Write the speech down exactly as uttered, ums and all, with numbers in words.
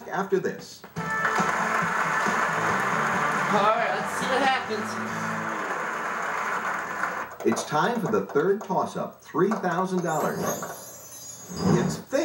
After this. All right, let's see what happens. It's time for the third toss-up, three thousand dollars. It's thick.